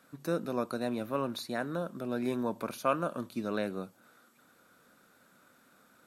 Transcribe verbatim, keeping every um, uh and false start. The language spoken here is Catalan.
Junta de l'Acadèmia Valenciana de la Llengua persona en qui delega.